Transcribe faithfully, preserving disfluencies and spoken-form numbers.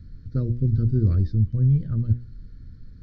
fel Pontarddulais yn poeni am y